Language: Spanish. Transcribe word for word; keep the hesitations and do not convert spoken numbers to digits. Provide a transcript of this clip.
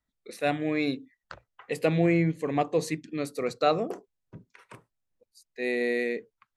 está muy, está muy en formato zip nuestro estado. Este,